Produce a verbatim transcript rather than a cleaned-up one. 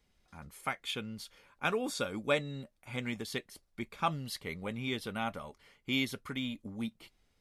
and factions. And also, when Henry the Sixth becomes king, when he is an adult, he is a pretty weak